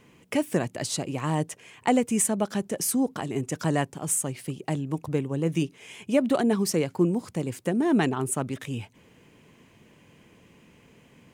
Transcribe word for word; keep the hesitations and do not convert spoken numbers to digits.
كثرت الشائعات التي سبقت سوق الانتقالات الصيفي المقبل، والذي يبدو أنه سيكون مختلف تماماً عن سابقيه.